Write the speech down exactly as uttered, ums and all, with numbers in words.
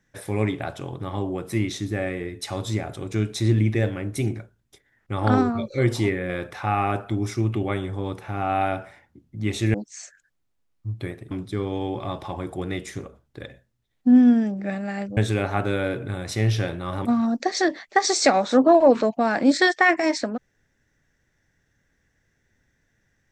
佛罗里达州，然后我自己是在乔治亚州，就其实离得也蛮近的。然后我的啊，二姐她读书读完以后，她如此。对的，我们就呃跑回国内去了，对，嗯，原来如此。认识了她的呃先生，然后他们哦，但是但是小时候的话，你是大概什么？